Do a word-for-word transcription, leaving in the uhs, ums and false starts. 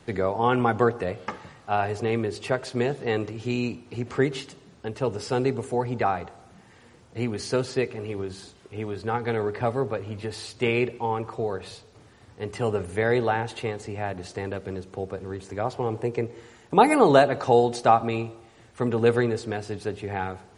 ago on my birthday. Uh, his name is Chuck Smith, and he, he preached until the Sunday before he died. He was so sick, and he was he was not going to recover, but he just stayed on course until the very last chance he had to stand up in his pulpit and reach the gospel. And I'm thinking, am I going to let a cold stop me from delivering this message that you have?